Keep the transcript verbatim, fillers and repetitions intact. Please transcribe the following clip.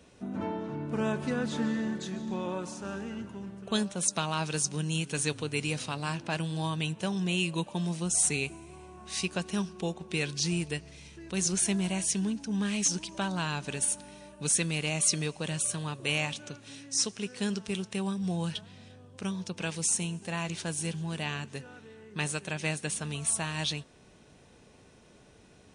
Para que a gente possa encontrar. Quantas palavras bonitas eu poderia falar para um homem tão meigo como você. Fico até um pouco perdida, pois você merece muito mais do que palavras. Você merece o meu coração aberto, suplicando pelo teu amor, pronto para você entrar e fazer morada. Mas através dessa mensagem,